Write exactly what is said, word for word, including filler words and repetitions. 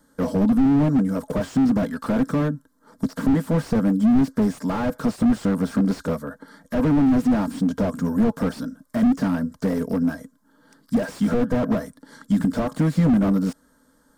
Get a hold of anyone when you have questions about your credit card? With twenty-four seven U S-based live customer service from Discover, everyone has the option to talk to a real person, anytime, day or night. Yes, you heard that right. You can talk to a human on the